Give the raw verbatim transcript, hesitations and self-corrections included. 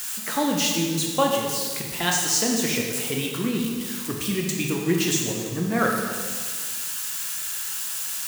College students' budgets could pass the censorship of Hetty Green, reputed to be the richest woman in America.